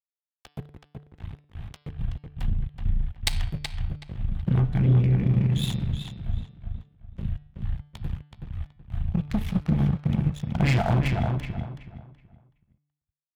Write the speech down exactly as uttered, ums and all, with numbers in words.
I'm not gonna use. What the fuck am I not gonna use? Oh yeah, oh yeah, oh yeah.